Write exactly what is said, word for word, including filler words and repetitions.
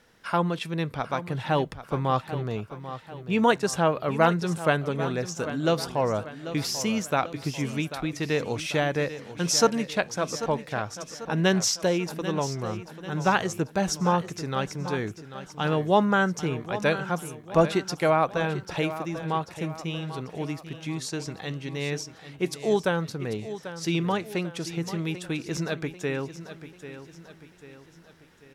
how much of an impact that can help for Mark and me. You might just have a random friend on your list that loves horror, who sees that because you've retweeted it or shared it, and suddenly checks out the podcast, and then stays for the long run. And that is the best marketing I can do. I'm a one-man team. I don't have budget to go out there and pay for these marketing teams and all these producers and engineers. It's all down to me. So you might think just hitting retweet isn't a big deal.